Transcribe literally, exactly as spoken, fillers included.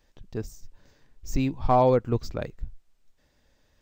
just see how it looks like.